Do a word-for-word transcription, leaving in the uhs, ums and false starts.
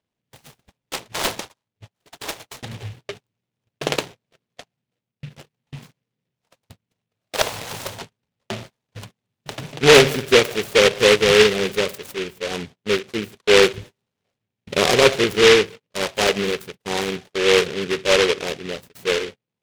Morning, Chief Justice uh, Pogo, Illinois Justices. Um, may it please the Court. Uh, I'd like to reserve uh, five minutes of time for any rebuttal that might be necessary.